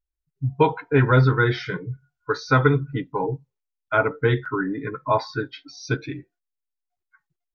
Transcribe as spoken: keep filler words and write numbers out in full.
Book a reservation for seven people at a bakery in Osage City